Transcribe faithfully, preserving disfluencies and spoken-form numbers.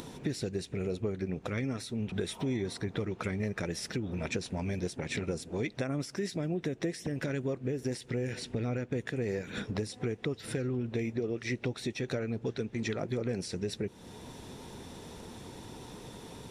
Piesă despre războiul din Ucraina. Sunt destui scritori ucraineni care scriu în acest moment despre acel război, dar am scris mai multe texte în care vorbesc despre spălarea pe creier, despre tot felul de ideologii toxice care ne pot împinge la violență, despre